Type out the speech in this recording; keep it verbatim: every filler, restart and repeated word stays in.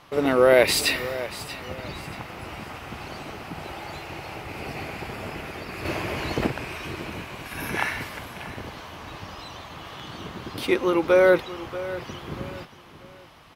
Having a rest. Cute little bird.